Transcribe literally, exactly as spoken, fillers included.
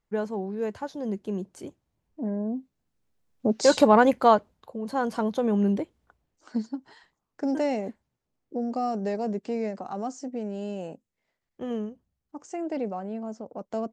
그래서 우유에 타주는 느낌이 있지. 음, 이렇게 그렇지. 말하니까 공차는 장점이 없는데? 근데 뭔가 내가 느끼기에 그 아마스빈이 응. 학생들이 많이 가서 왔다